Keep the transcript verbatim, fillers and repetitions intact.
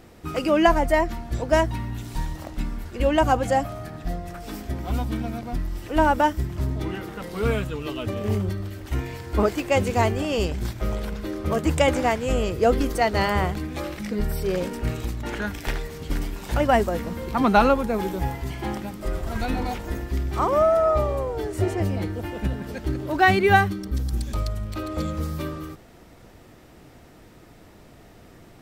여기 올라가자. 오가. 이리 올라가보자. 올라가봐. 올라가봐. 일단 보여야지 올라가지. 응. 어디까지 가니? 어디까지 가니? 여기 있잖아. 그렇지. 자. 아이고 아이고 아이고. 한번 날라보자 우리도. 자, 한번 날라봐. 어우 세상에. 오가 이리 와.